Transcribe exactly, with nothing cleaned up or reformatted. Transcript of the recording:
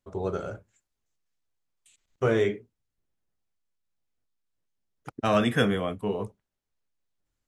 多的，会哦，你可能没玩过。